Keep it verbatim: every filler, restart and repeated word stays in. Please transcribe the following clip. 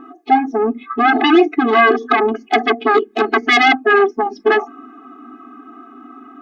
Johnson no podía escribir los cómics hasta que empezara a poner sus frases.